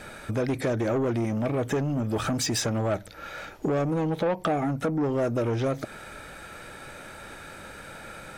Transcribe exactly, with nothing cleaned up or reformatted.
ذلك لأول مرة منذ خمس سنوات، ومن المتوقع أن تبلغ درجات